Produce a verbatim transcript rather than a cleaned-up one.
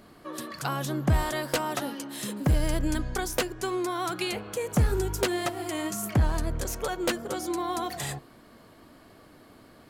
Кожен перехожий від непростих думок, які тягнуть вниз та складних розмов.